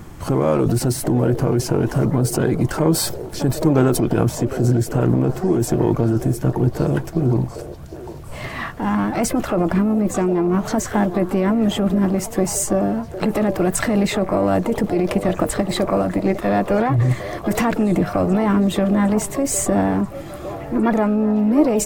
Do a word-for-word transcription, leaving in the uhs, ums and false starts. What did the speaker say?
ხება, როდესაც სტუმარი თავისავე თარგმანს წაიკითხავს, შენ თვითონ გადაწყვეტი ამ სიფხიზლის თარგმნა თუ ეს იყო გაზეთის დაკვეთა თუ როგორ მოხდა? ეს მოთხრობა გამომიგზავნა მალხას ხარბედი ამ ჟურნალისტვის ლიტერატურა ცხელი შოკოლადი თუ პირიქით ერქვა ცხელი შოკოლადი ლიტერატურა. ვთარგმნიდი ხოლმე ამ ჟურნალისტვის, მაგრამ მე